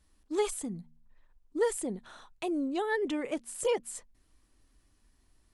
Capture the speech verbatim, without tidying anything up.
Listen, listen, and yonder it sits.